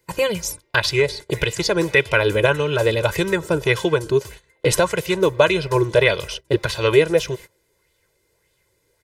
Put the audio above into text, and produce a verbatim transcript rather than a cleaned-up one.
Así es, y precisamente para el verano la Delegación de Infancia y Juventud está ofreciendo varios voluntariados. El pasado viernes un